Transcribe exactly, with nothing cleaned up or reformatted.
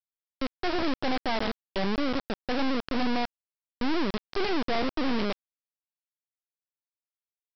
വിൽപ്പനക്കാരൻ എന്നെ ഒരു പുസ്തകം വിൽക്കുമെന്ന് നീ ഒരിക്കലും വിചാരിക്കുന്നില്ല.